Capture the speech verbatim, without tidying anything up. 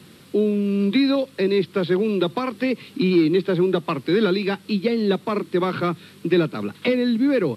hundido en esta segunda parte y en esta segunda parte de la liga y ya en la parte baja de la tabla. En el vivero